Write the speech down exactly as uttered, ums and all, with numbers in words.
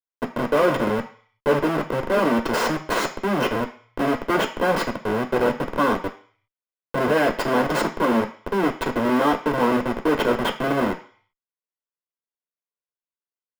Largely, had been compelled to seek seclusion in the first passageway that I could find, and that, to my disappointment, proved to be not the one with which I was familiar.